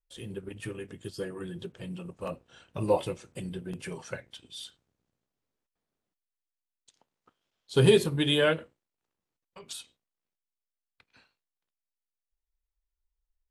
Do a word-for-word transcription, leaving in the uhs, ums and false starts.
individually because they really dependent upon a lot of individual factors. So here's a video. Oops.